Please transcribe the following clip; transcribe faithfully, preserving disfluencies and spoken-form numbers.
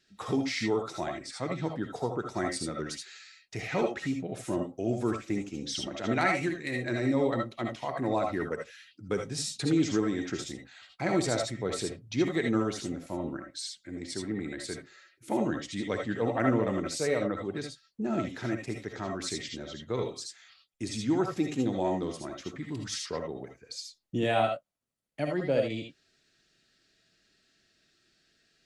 coach your clients? How do you help your corporate clients and others to help people from overthinking so much? I mean, I hear, and I know I'm, I'm talking a lot here, but but this to me is really interesting. I always ask people, I said, do you ever get nervous when the phone rings? And they say, what do you mean? I said, phone rings. Do you like, you're, oh, I don't know what I'm going to say. I don't know who it is. No, you kind of take the conversation as it goes. Is your thinking along those lines for people who struggle with this? Yeah, everybody,